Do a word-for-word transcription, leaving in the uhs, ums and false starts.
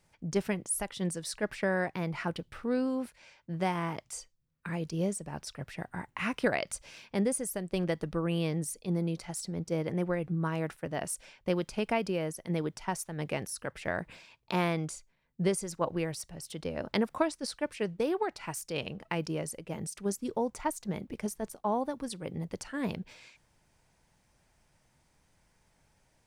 different sections of Scripture and how to prove that our ideas about Scripture are accurate. And this is something that the Bereans in the New Testament did, and they were admired for this. They would take ideas and they would test them against Scripture. And this is what we are supposed to do. And of course, the Scripture they were testing ideas against was the Old Testament, because that's all that was written at the time.